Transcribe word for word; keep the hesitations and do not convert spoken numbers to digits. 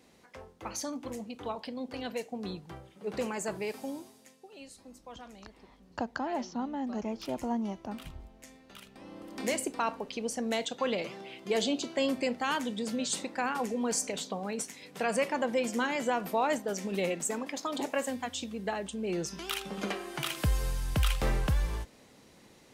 passando por um ritual que não tem a ver comigo. Eu tenho mais a ver com, com isso, com despojamento. Какая самая горячая планета? Nesse papo aqui você mete a colher. E a gente tem tentado desmistificar algumas questões, trazer cada vez mais a voz das mulheres. É uma questão de representatividade mesmo.